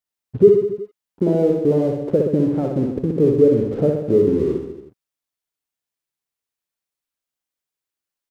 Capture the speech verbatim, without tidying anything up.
This small blog session how can people get in touch with you?